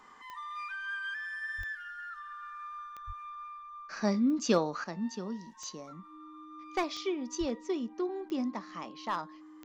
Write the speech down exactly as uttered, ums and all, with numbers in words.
很久很久以前，在世界最东边的海上